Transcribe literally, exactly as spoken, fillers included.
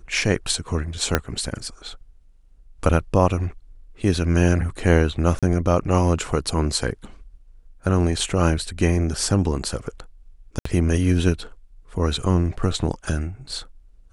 shapes according to circumstances. But at bottom, he is a man who cares nothing about knowledge for its own sake, and only strives to gain the semblance of it, that he may use it for his own personal ends.